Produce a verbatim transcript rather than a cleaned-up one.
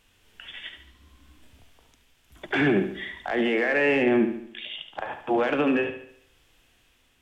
Al llegar eh, al lugar donde